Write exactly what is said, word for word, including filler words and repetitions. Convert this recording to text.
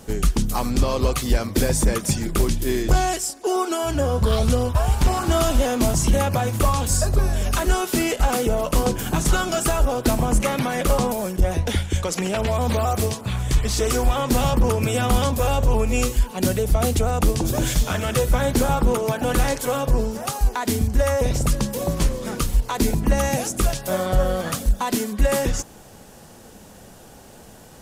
I'm not lucky, I'm blessed till old age. Yes, uno no go no, uno here must hear by force. I know feel on your own, as long as I work I must get my own, yeah. Cause me I want bubble, you say you want bubble, me I want bubble, need. I know they find trouble, I know they find trouble, I don't like trouble. I been blessed, I been blessed, uh, I been blessed.